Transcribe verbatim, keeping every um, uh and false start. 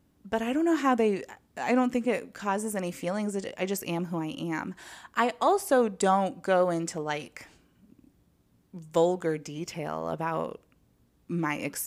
but I don't know how they, I don't think it causes any feelings. I just am who I am. I also don't go into like vulgar detail about my experience.